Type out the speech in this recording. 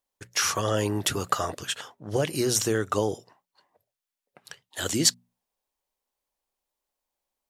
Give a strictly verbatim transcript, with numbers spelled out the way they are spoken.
trying to accomplish? What is their goal? Now, these